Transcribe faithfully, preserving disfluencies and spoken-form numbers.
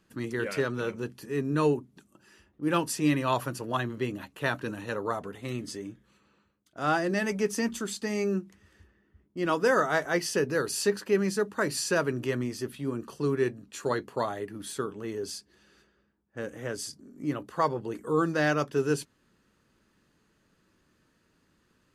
me here, yeah, Tim. The, the in no, we don't see any offensive lineman being a captain ahead of Robert Hainsey. Uh, and then it gets interesting. You know, there I, I said there are six gimmies. There are probably seven gimmies if you included Troy Pride, who certainly is has you know probably earned that up to this.